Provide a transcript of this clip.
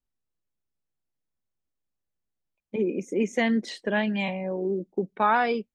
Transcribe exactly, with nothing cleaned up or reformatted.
E Isso, isso é muito estranho, é o, que o pai